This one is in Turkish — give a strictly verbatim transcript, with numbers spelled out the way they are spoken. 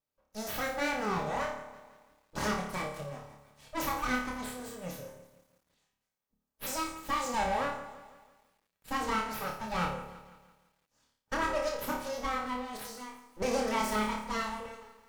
İnsanlar ne oluyor? Daha dikkatli oluyor. Mesela bir arkadaşınızı düşünün. Size söz veriyor. Söz vermiş hakkı gelmiyor. Ama bugün çok iyi davranıyor size. Bugün rezalet davranıyor.